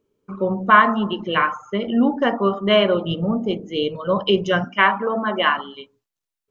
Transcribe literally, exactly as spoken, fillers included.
Compagni di classe Luca Cordero di Montezemolo e Giancarlo Magalli.